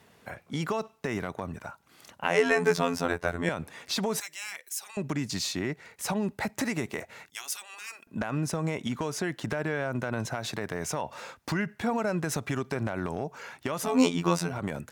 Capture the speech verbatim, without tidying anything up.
이것데이라고 합니다. 아일랜드 전설에 따르면 십오 세기에 성 브리짓이 성 패트릭에게 여성만 남성의 이것을 기다려야 한다는 사실에 대해서 불평을 한 데서 비롯된 날로 여성이 이것을 하면